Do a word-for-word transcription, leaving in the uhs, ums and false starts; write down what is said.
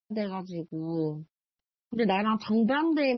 돼가지고. 근데 나랑 정반대인